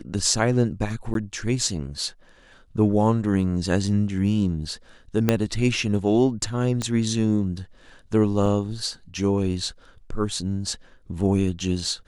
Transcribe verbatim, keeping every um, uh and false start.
the silent backward tracings, the wanderings as in dreams, the meditation of old times resumed, their loves, joys, persons, voyages,